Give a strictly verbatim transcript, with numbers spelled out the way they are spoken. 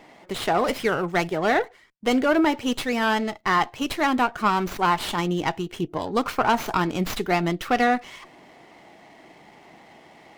the show if you're a regular, then go to my Patreon at patreon.com slash shinyepipeople. Look for us on Instagram and Twitter.